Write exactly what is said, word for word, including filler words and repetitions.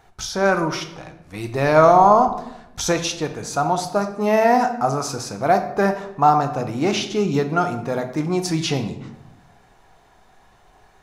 Přerušte video, přečtěte samostatně a zase se vraťte. Máme tady ještě jedno interaktivní cvičení.